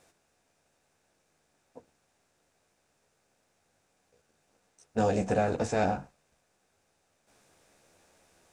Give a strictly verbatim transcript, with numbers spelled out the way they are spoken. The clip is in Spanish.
No, literal, o sea,